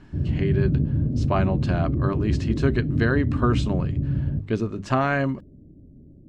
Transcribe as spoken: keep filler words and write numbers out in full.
hated Spinal Tap, or at least he took it very personally, because at the time